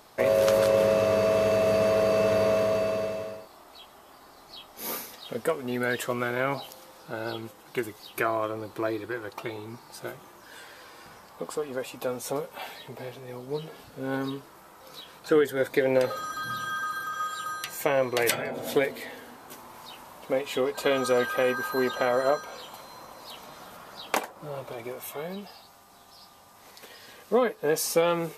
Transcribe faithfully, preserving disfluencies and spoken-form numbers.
I've got the new motor on there now. Um, give the guard and the blade a bit of a clean, so looks like you've actually done something compared to the old one. Um, it's always worth giving the fan blade a bit of a flick to make sure it turns okay before you power it up. Oh, I better get the phone. Right, let's um,